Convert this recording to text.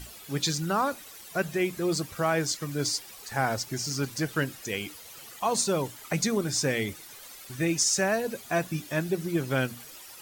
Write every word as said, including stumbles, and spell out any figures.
which is not a date that was a prize from this task. This is a different date. Also, I do want to say, they said at the end of the event